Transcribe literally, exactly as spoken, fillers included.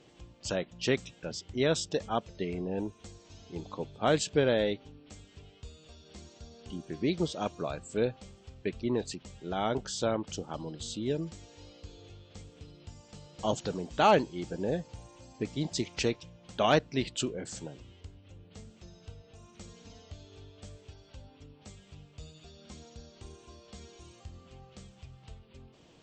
zeigt Jack das erste Abdehnen im Kopf-Hals-Bereich. Die Bewegungsabläufe beginnen sich langsam zu harmonisieren. Auf der mentalen Ebene beginnt sich Jack deutlich zu öffnen.